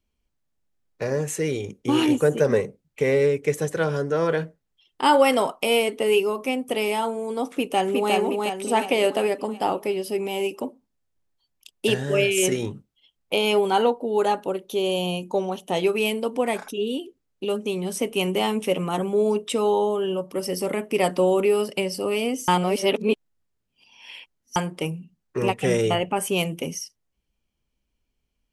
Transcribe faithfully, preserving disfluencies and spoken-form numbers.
Ah, sí. Y, y Ay, sí. cuéntame, ¿qué, qué estás trabajando ahora? Ah, bueno, eh, te digo que entré a un hospital nuevo. Tú sabes que yo te había contado que yo soy médico y Ah, pues sí. eh, una locura porque como está lloviendo por aquí, los niños se tienden a enfermar mucho, los procesos respiratorios, eso es a no ser bastante, la Ok. cantidad de pacientes.